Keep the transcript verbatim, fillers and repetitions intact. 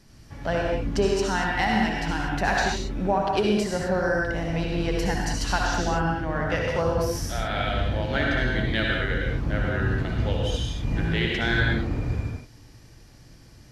like daytime and nighttime, to actually walk into the herd and maybe attempt to touch one or get close? Uh, well, nighttime we never, never come close. The daytime,